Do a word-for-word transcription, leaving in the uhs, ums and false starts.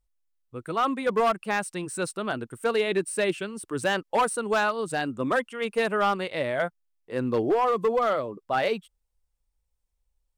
The Columbia Broadcasting System and its affiliated stations present Orson Welles and the Mercury Kid are on the air in The War of the World by H.